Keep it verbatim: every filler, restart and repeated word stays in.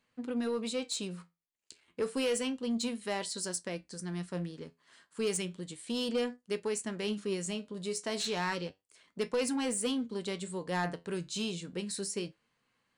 para o meu objetivo. Eu fui exemplo em diversos aspectos na minha família. Fui exemplo de filha, depois também fui exemplo de estagiária, depois um exemplo de advogada, prodígio, bem-sucedida.